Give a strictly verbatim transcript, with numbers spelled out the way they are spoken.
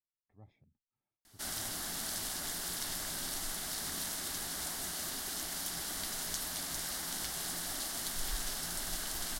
Russian.